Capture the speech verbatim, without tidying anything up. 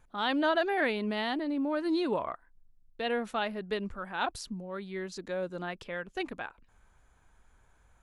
I'm not a marrying man any more than you are. Better if I had been, perhaps, more years ago than I care to think about.